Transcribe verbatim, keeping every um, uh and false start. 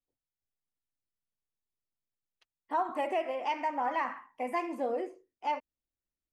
Không, thế thế thế em đang nói là cái ranh giới em